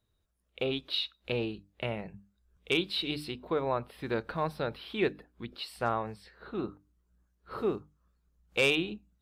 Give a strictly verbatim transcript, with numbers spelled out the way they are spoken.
H A N. H is equivalent to the consonant H, which sounds H. H. A